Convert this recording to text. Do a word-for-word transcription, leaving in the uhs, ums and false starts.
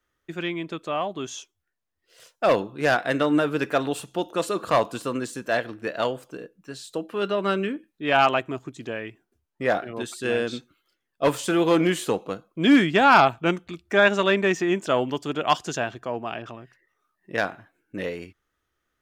in totaal, dus... Oh, ja, en dan hebben we de Kalosse podcast ook gehad, dus dan is dit eigenlijk de elfde. Dus stoppen we dan aan nu? Ja, lijkt me een goed idee. Ja, ja dus... Uh, of zullen we gewoon nu stoppen? Nu, ja! Dan krijgen ze alleen deze intro, omdat we erachter zijn gekomen eigenlijk. Ja, nee...